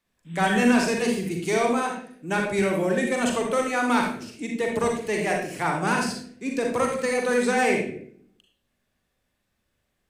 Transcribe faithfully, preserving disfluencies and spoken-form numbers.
Κανένας δεν έχει δικαίωμα να πυροβολεί και να σκοτώνει αμάχους. Είτε πρόκειται για τη Χαμάς, είτε πρόκειται για το Ισραήλ.